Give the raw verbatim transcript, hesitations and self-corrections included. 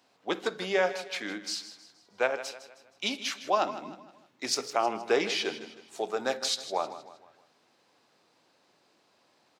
with the Beatitudes that each one is a foundation for the next one.